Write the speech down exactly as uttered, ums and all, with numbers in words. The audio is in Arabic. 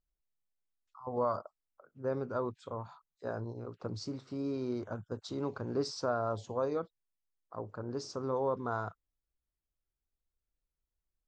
هو جامد أوي بصراحة، يعني التمثيل فيه الباتشينو كان لسه صغير، أو كان لسه اللي هو ما